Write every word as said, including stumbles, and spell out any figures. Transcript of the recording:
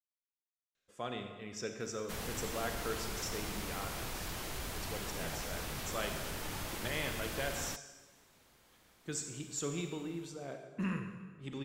Funny, and he said, because it's a black person stating the obvious. That's what his dad said. It's like, man, like that's, because he, so he believes that, he believes